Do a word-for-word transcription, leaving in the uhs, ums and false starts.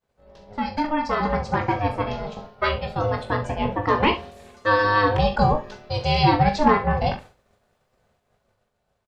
So ఇద్దరు కూడా చాలా మంచి వంటలు చేశారు ఈరోజు. Thank you so much once again for coming. మీకు ఇది ఎవరిచ్చి వంట